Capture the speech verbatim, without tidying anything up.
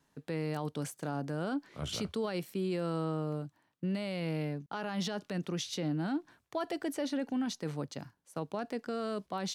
pe autostradă. Așa. Și tu ai fi uh, nearanjat pentru scenă, poate că ți-aș recunoaște vocea. Sau poate că aș